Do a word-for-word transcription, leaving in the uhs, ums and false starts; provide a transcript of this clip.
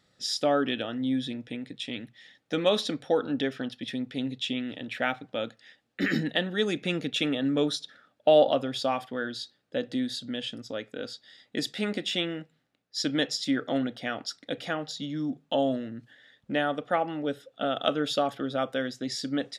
started on using Ping-Kaching. The most important difference between Ping-Kaching and TrafficBug, and really Ping-Kaching and most all other softwares that do submissions like this, is Ping-Kaching submits to your own accounts, accounts you own. Now the problem with uh, other softwares out there is they submit